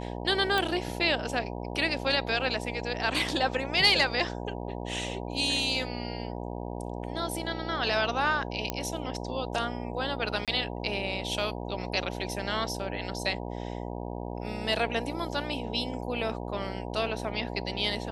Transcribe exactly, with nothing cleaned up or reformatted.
No, no, no, re feo. O sea, creo que fue la peor relación que tuve. La primera y la peor. Y... No, sí, no, no, no. La verdad, eh, eso no estuvo tan bueno, pero también eh, yo como que reflexionaba sobre, no sé... Me replanteé un montón mis vínculos con todos los amigos que tenía en ese